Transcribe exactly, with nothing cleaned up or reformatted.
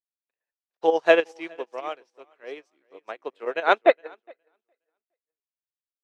Full head of steam LeBron is still crazy, but Michael Jordan, I'm picking.